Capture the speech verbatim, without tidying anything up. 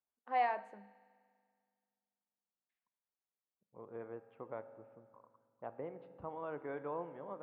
Hayatım. O, evet çok haklısın. Ya benim için tam olarak öyle olmuyor ama